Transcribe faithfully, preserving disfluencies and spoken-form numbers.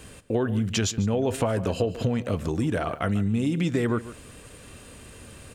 or you've just nullified the whole point of the lead out. I mean, maybe they were